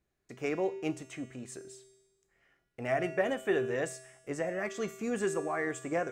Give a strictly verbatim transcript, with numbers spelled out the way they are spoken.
the cable into two pieces. An added benefit of this is that it actually fuses the wires together.